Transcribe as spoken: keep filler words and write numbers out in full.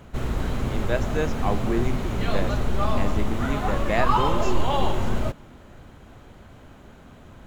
Investors are willing to invest as they believe that bad loans will